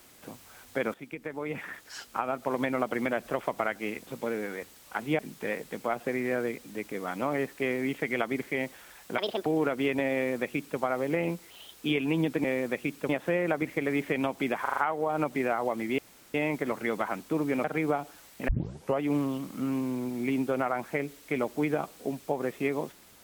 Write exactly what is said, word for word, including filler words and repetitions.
Pero sí que te voy a dar por lo menos la primera estrofa para que se puede beber. Allí te, te puedes hacer idea de, de qué va, ¿no? Es que dice que la Virgen, la Virgen pura viene de Egipto para Belén y el niño tiene de Egipto que hacer. La Virgen le dice, no pidas agua, no pidas agua, mi bien, que los ríos bajan turbios, no arriba. En el hay un, un lindo naranjel que lo cuida un pobre ciego